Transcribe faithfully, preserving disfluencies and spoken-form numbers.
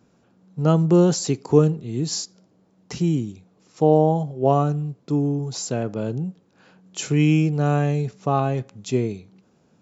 number sequence is T four one two seven three nine five J